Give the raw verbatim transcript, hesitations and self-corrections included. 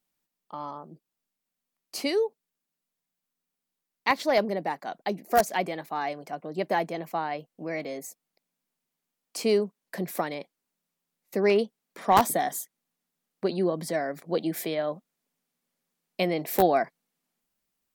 Um, two, actually, I'm going to back up. I, first, identify, and we talked about, you have to identify where it is. Two, confront it. Three, process what you observe, what you feel. And then four,